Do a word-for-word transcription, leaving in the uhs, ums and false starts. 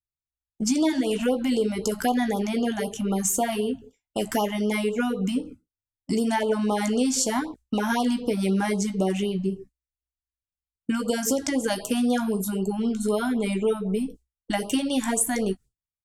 Jina Nairobi limetokana na neno la Kimasai Ekare Nairobi linalomaanisha mahali penye maji baridi. Lugha zote za Kenya huzungumzwa Nairobi, lakini hasa ni